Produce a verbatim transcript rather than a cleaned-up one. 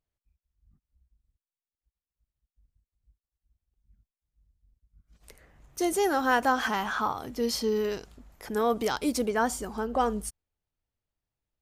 最近的话倒还好，就是可能我比较一直比较喜欢逛街。